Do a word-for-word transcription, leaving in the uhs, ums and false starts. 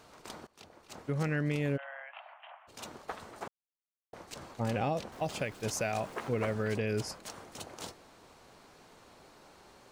two hundred meters. Fine, I'll, I'll check this out, whatever it is.